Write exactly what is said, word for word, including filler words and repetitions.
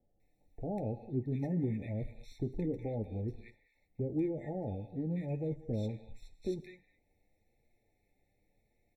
Paul is reminding us, to put it baldly, that we are all, in and of ourselves, think